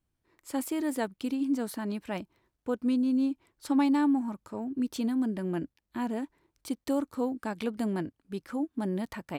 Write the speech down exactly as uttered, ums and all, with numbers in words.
सासे रोजाबगिरि हिनजावसानिफ्राय पद्मिनिनि समायना महरखौ मिथिनो मोनदोंमोन आरो चित्तौड़खौ गाग्लोबदोंमोन बिखौ मोननो थाखाय।